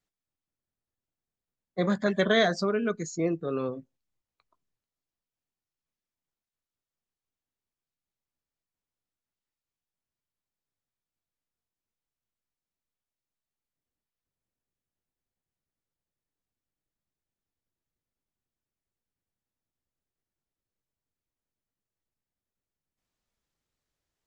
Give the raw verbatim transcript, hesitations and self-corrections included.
Es bastante real sobre lo que siento, ¿no?